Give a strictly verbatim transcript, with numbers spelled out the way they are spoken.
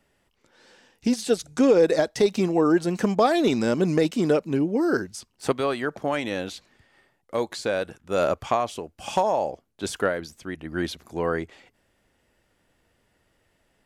He's just good at taking words and combining them and making up new words. So, Bill, your point is, Oak said the Apostle Paul describes the three degrees of glory.